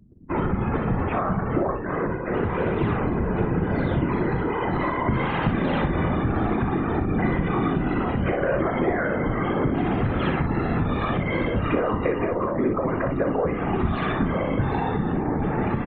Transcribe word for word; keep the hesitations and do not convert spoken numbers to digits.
Este automóvil como el Capitán Boy.